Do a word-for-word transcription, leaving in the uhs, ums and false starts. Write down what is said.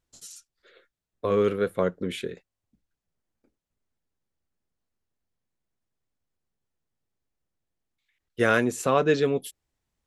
Ağır ve farklı bir şey. Yani sadece mutsuz